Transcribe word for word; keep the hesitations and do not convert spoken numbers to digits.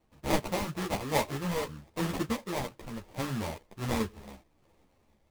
I can't do that a lot, isn't it? It's a bit like kind of homework, you know.